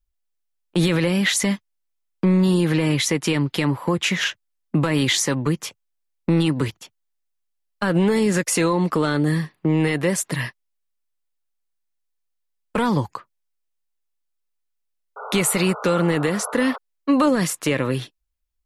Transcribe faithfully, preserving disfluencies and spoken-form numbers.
Являешься, не являешься тем, кем хочешь, боишься быть, не быть. Одна из аксиом клана Недестра. Пролог. Кесри Тор Недестра была стервой.